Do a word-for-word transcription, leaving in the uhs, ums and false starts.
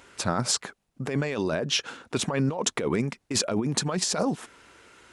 task, they may allege that my not going is owing to myself.